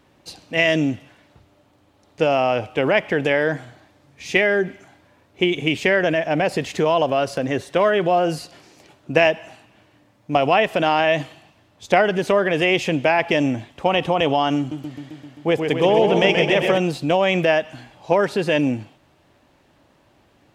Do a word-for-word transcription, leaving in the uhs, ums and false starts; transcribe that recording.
And the director there shared, he, he shared a, a message to all of us, and his story was that my wife and I started this organization back in twenty twenty-one with the goal to make a difference, knowing that horses and